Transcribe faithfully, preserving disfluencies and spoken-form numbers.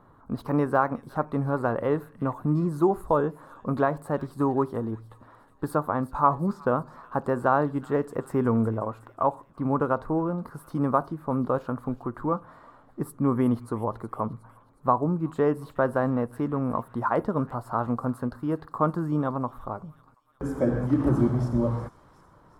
Und ich kann dir sagen, ich habe den Hörsaal elf noch nie so voll und gleichzeitig so ruhig erlebt. Bis auf ein paar Huster hat der Saal Yücel's Erzählungen gelauscht. Auch die Moderatorin Christine Watti vom Deutschlandfunk Kultur ist nur wenig zu Wort gekommen. Warum Yücel sich bei seinen Erzählungen auf die heiteren Passagen konzentriert, konnte sie ihn aber noch fragen. Es fällt mir persönlich nur